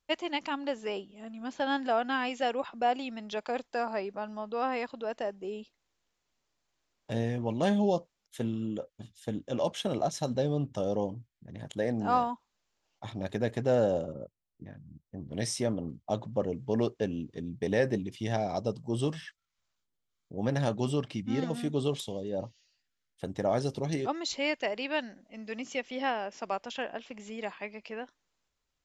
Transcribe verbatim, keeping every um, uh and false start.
كانت هناك عاملة ازاي؟ يعني مثلا لو انا عايزة اروح بالي من جاكرتا هيبقى الموضوع هياخد وقت قد ايه؟ أه والله هو في ال في ال- الاوبشن الاسهل دايما طيران. يعني هتلاقي ان اه. احنا كده كده، يعني اندونيسيا من اكبر البلو ال- البلاد اللي فيها عدد جزر، ومنها جزر كبيرة وفي امم. جزر صغيرة. فانت لو عايزة تروحي، اه، مش هي تقريبا اندونيسيا فيها سبعتاشر الف جزيرة حاجة كده؟